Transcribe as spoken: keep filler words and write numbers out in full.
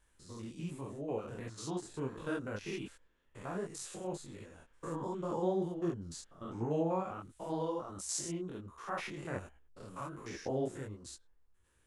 On the eve of war, an exultant commander-in-chief gathered his force together from under all the winds, and roar and follow and sing and crash together to vanquish all things.